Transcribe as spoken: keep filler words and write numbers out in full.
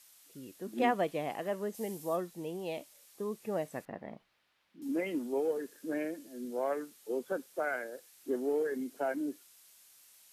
थी, तो क्या वजह है? अगर वो इसमें इन्वॉल्व नहीं है तो वो क्यों ऐसा कर रहे हैं? नहीं, वो इसमें इन्वॉल्व हो सकता है कि वो इंसानी